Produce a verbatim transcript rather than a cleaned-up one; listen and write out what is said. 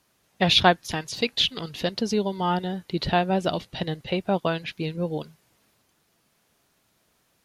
Er schreibt Science-Fiction- und Fantasy-Romane, die teilweise auf Pen-and-Paper-Rollenspielen beruhen.